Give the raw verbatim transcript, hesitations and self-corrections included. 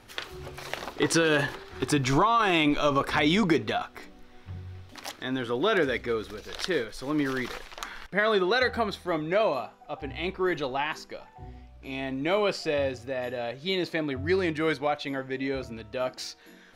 It's a, it's a drawing of a cayuga duck. And there's a letter that goes with it too, so let me read it. Apparently the letter comes from Noah up in Anchorage, Alaska. And Noah says that uh, he and his family really enjoys watching our videos and the ducks.